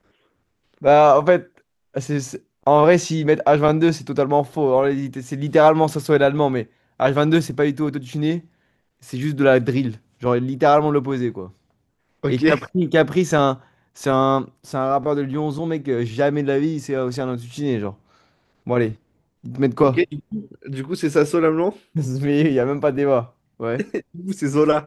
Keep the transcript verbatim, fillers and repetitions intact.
Bah, en fait, c'est, c'est- en vrai, s'ils mettent H vingt-deux, c'est totalement faux. En réalité, c'est littéralement ça soit l'allemand, mais H vingt-deux, c'est pas du tout autotuné, c'est juste de la drill. Genre, littéralement l'opposé, quoi. Et Ok. Capri, Capri c'est un, c'est un, c'est un rappeur de Lyonzon, mec, euh, jamais de la vie, c'est aussi un autotuné, genre. Bon, allez, ils te mettent Ok, quoi? du coup, du coup, c'est ça, Solam. Mais il y a même pas de débat. Ouais. Du coup, c'est Zola.